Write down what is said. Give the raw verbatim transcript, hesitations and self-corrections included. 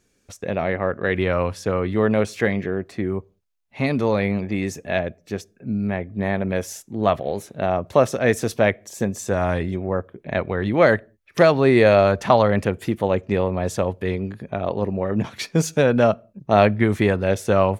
at iHeartRadio. So you're no stranger to handling these at just magnanimous levels. Uh, plus, I suspect since uh, you work at where you work, you're probably uh, tolerant of people like Neil and myself being uh, a little more obnoxious and uh, uh, goofy on this. So